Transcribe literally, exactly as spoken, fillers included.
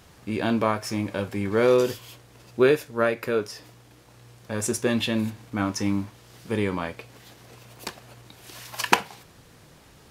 the unboxing of the Rode with Rycote uh, suspension mounting video mic.